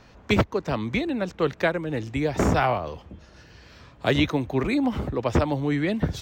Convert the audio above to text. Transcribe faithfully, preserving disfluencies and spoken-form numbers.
Pisco también en Alto del Carmen el día sábado. Allí concurrimos, lo pasamos muy bien.